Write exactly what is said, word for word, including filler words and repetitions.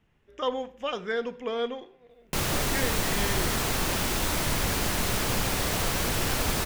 Estamos fazendo o plano